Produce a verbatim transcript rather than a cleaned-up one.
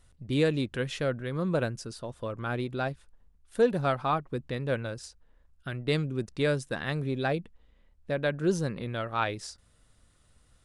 dearly treasured remembrances of her married life, filled her heart with tenderness, and dimmed with tears the angry light that had risen in her eyes.